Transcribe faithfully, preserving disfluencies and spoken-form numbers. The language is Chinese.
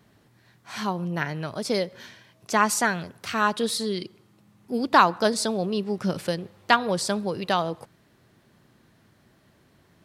好难哦，而且加上它就是舞蹈跟生活密不可分，当我生活遇到了